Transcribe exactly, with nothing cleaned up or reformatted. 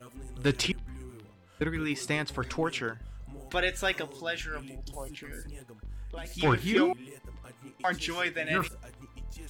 The T literally stands for torture. But it's like a pleasurable torture. Like you for you? More joy than You're... anything.